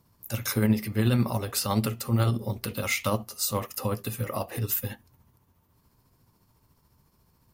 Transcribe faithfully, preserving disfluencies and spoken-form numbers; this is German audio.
Der König-Willem-Alexander-Tunnel unter der Stadt sorgt heute für Abhilfe.